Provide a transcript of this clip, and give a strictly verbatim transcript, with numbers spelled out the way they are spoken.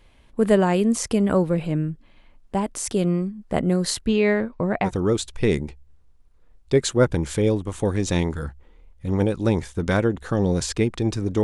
with a lion's skin over him, that skin that no spear or with a roast pig. Dick's weapon failed before his anger, and when at length the battered colonel escaped into the door,